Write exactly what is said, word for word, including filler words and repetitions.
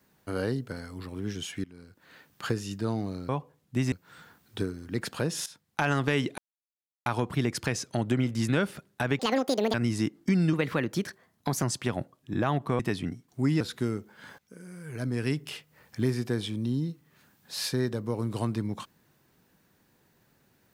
Veille, bah, aujourd'hui, je suis le président euh, des... de l'Express. Alain Veil a repris l'Express en deux mille dix-neuf avec la volonté de moderniser une nouvelle fois le titre en s'inspirant, là encore, des États-Unis. Oui, parce que euh, l'Amérique, les États-Unis, c'est d'abord une grande démocratie.